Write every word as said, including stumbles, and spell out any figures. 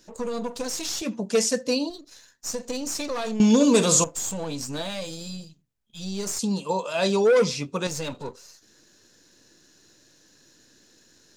procurando o que assistir, porque você tem, você tem, sei lá, inúmeras opções, né? E, e assim, o- aí hoje, por exemplo,